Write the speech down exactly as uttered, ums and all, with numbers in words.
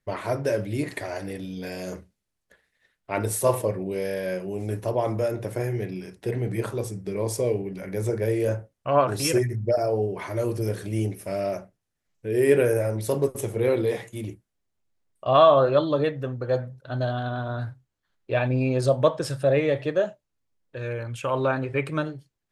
مع حد قبليك عن ال عن السفر و... وان طبعا بقى انت فاهم الترم بيخلص الدراسة والاجازة جاية، اه اخيرا. والصيف بقى وحلاوته داخلين. ف ايه رأيك؟ مظبط سفرية ولا ايه؟ احكي لي. اه يلا جدا بجد. انا يعني ظبطت سفرية كده. آه، ان شاء الله يعني تكمل.